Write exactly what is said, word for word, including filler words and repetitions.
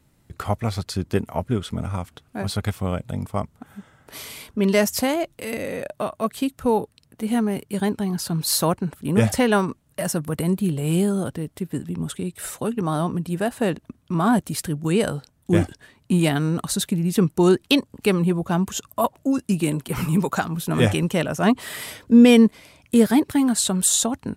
kobler sig til den oplevelse, man har haft, ja. Og så kan få erindringen frem. Men lad os tage øh, og, og kigge på det her med erindringer som sådan. Fordi nu ja. taler om, altså, hvordan de er lavet, og det, det ved vi måske ikke frygtelig meget om, men de er i hvert fald meget distribueret ud ja. i hjernen, og så skal de ligesom både ind gennem hippocampus og ud igen gennem hippocampus, når man ja. genkalder sig. Ikke? Men erindringer som sådan,